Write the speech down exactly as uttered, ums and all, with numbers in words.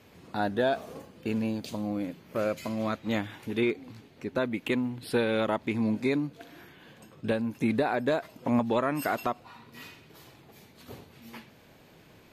ada ini penguat, penguatnya. Jadi kita bikin serapih mungkin dan tidak ada pengeboran ke atap.